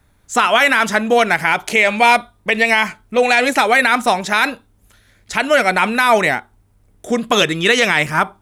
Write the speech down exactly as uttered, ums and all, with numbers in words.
สระว่ายน้ำชั้นบนนะครับเคลมว่าเป็นยังไงโรงแรมมีสระว่ายน้ำสองชั้นชั้นบนกับน้ำเน่าเนี่ยคุณเปิดอย่างนี้ได้ยังไงครับ